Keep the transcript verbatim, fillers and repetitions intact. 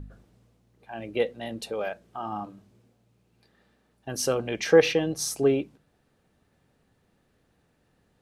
kind of getting into it. Um, and so nutrition, sleep,